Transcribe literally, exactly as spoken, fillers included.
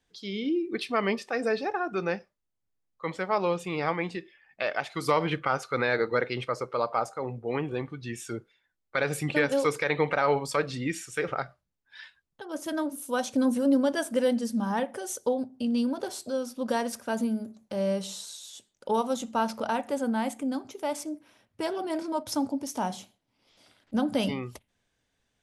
que ultimamente tá exagerado, né? Como você falou, assim, realmente, é, acho que os ovos de Páscoa, né, agora que a gente passou pela Páscoa, é um bom exemplo disso. Parece assim que Não, as pessoas eu, querem comprar ovo só disso, sei lá. não, você não, acho que não viu nenhuma das grandes marcas ou em nenhuma das, dos lugares que fazem é, ch- ovos de Páscoa artesanais que não tivessem pelo menos uma opção com pistache. Não tem. Sim.